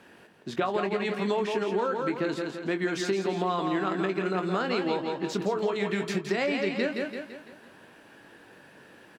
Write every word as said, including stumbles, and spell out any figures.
Does God want to give you a promotion at work because maybe you're a single mom and you're not making enough money? Well, it's important what you do today to get it.